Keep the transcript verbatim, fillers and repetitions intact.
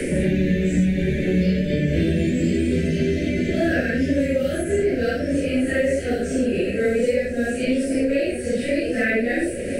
Inside Scope T V, where we dig up the most interesting ways to treat, diagnose,